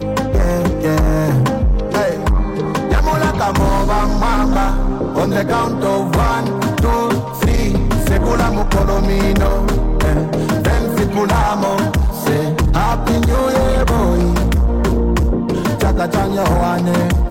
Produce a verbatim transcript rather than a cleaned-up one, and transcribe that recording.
Yeah, yeah. Hey, llamo la camoba mamba. On the count of one, two, three. Sekulamo colomino. Then sekulamo. Say happy new year, boy. Chaka chanyo wane.